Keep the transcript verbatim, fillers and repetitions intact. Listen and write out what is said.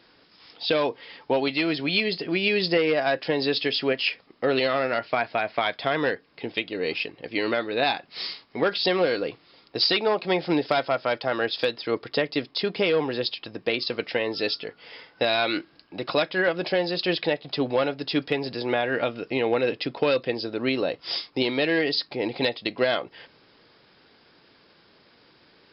So what we do is we used we used a, a transistor switch earlier on in our five five five timer configuration, if you remember that. It works similarly. The signal coming from the five five five timer is fed through a protective two K ohm resistor to the base of a transistor. Um, the collector of the transistor is connected to one of the two pins. It doesn't matter of the, you know one of the two coil pins of the relay. The emitter is connected to ground.